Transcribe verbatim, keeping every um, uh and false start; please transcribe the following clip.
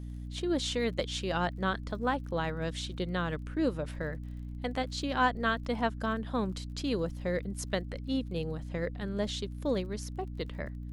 She was sure that she ought not to like Lyra if she did not approve of her, and that she ought not to have gone home to tea with her and spent the evening with her unless she fully respected her.